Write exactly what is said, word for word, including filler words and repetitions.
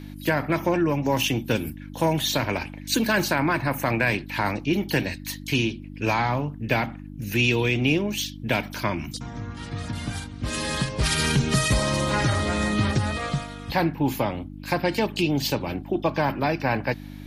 จากนครหลวงวอชิงตันของสหรัฐซึ่งท่านสามารถรับฟังได้ทางอินเทอร์เน็ตที่ ลาว ดอท วี โอ เอ นิวส์ ดอท คอม ท่านผู้ฟังข้าพเจ้ากิ่งสวรรค์ผู้ประกาศรายการ